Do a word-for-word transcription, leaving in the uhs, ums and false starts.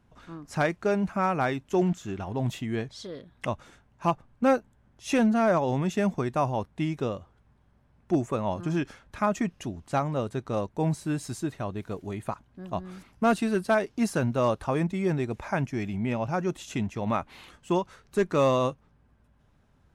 嗯，才跟他来终止劳动契约。是哦，好，那现在哦，我们先回到哦第一个部分哦，嗯、就是他去主张了这个公司十四条的一个违法、嗯、哦。那其实，在一审的桃园地院的一个判决里面哦，他就请求嘛，说这个